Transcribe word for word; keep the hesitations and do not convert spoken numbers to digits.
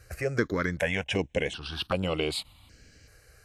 de cuarenta y ocho presos españoles.